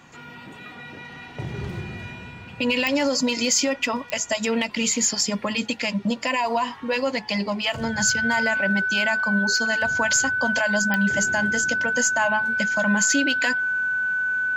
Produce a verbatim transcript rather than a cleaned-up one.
En el año dos mil dieciocho estalló una crisis sociopolítica en Nicaragua luego de que el gobierno nacional arremetiera con uso de la fuerza contra los manifestantes que protestaban de forma cívica